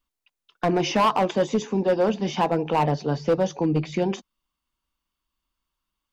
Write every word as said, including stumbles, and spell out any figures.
Amb això, els socis fundadors deixaven clares les seves conviccions.